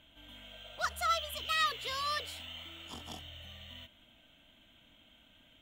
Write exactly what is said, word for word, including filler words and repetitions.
What time is it now, George?